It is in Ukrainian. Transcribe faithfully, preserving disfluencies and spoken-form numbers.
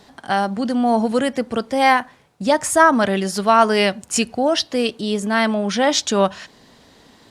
Будемо говорити про те, як саме реалізували ці кошти, і знаємо вже, що